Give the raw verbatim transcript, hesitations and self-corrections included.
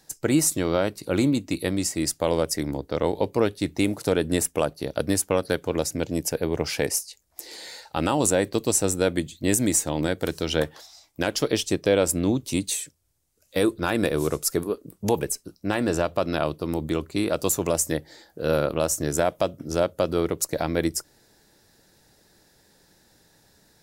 sprísňovať limity emisí spaľovacích motorov oproti tým, ktoré dnes platia. A dnes platia podľa smernice Euro šesť. A naozaj toto sa zdá byť nezmyselné, pretože na čo ešte teraz nútiť E, najmä európske, vôbec, najmä západné automobilky, a to sú vlastne, e, vlastne západ, západoeurópske, americké